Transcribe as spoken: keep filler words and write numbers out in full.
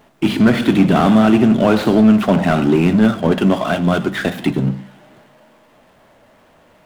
Ich möchte die damaligen Äußerungen von Herrn Lehne heute noch einmal bekräftigen.